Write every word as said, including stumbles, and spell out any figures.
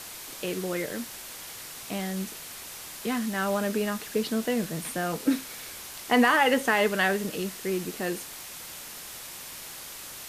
a lawyer. And yeah, now I want to be an occupational therapist. So, and that I decided when I was in eighth grade, because